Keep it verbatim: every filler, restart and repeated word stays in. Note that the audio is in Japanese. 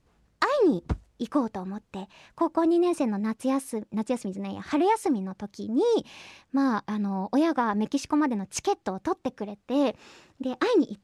会いに行こうと思って、高校にねん生の夏休み夏休みじゃないや春休みの時に、まああの親がメキシコまでのチケットを取ってくれて、で会いに行っ